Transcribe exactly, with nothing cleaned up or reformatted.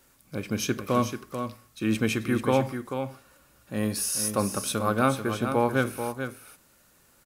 Graliśmy szybko, szybko. Dzieliliśmy się piłką, piłką. I stąd ta przewaga w pierwszej połowie.